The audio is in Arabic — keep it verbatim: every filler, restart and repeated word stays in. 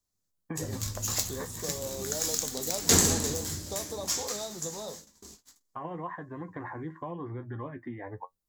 يسطا يعني طب ما جامد يعني، كنت بتلعب كورة يعني زمان. اه الواحد زمان كان حريف خالص غير دلوقتي يعني.